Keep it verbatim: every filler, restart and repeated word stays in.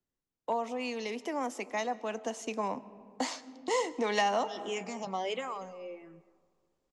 Horrible, ¿viste cuando se cae la puerta así como de un lado? ¿Y, y de qué es de madera o de...?